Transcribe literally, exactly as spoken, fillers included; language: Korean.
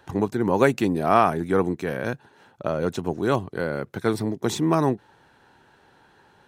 방법들이 뭐가 있겠냐 이렇게 여러분께 어, 여쭤보고요. 예, 백화점 상품권 십만 원